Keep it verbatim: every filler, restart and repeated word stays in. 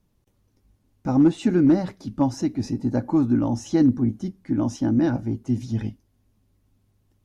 Par monsieur le maire qui pensait que c'était à cause de l'ancienne politique que l'ancien maire avait été viré.